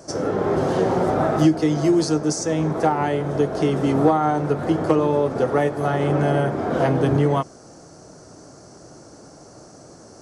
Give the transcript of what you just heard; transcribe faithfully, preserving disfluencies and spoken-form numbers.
You can use at the same time the K B one, the Piccolo, the Redline, uh, and the new one.